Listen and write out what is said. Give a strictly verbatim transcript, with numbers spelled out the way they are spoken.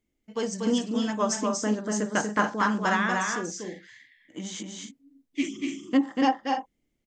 depois vinha com um negocinho para você tatuar no braço.